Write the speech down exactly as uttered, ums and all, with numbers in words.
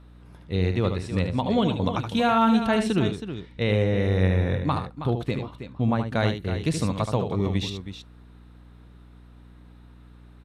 えー、ではですね、まあ、主にこの空き家に対する、えーまあ、トークテーマも毎回、えー、ゲストの方をお呼びして